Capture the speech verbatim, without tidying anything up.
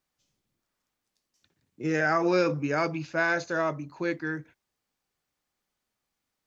Yeah, I will be. I'll be faster. I'll be quicker.